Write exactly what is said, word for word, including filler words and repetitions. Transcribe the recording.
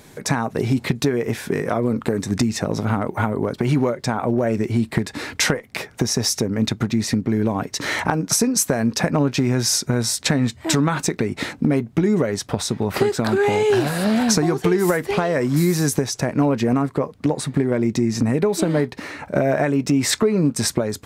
worked out that he could do it if it, I won't go into the details of how it, how it works, but he worked out a way that he could trick the system into producing blue light. And since then, technology has has changed dramatically, made Blu-rays possible, for Good example. Grief. So your Blu-ray player uses this technology, and I've got lots of blue L E Ds in here. It also yeah. made uh, L E D screen displays